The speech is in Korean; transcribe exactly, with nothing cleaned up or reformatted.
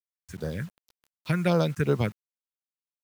네. 한 달란트를 받